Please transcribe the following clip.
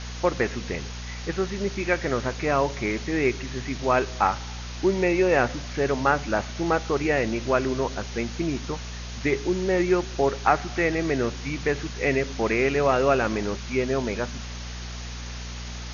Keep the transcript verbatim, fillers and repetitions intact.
por b sub d n. Eso significa que nos ha quedado que f de x es igual a un medio de a sub cero más la sumatoria de n igual uno hasta infinito de un medio por a sub n menos i b sub n por e elevado a la menos i n omega sub